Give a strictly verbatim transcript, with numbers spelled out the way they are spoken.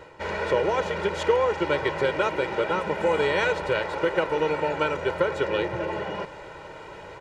So Washington scores to make it ten nothing, but not before the Aztecs pick up a little momentum defensively.